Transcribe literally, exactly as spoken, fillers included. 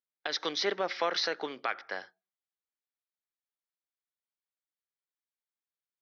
Es conserva força compacte.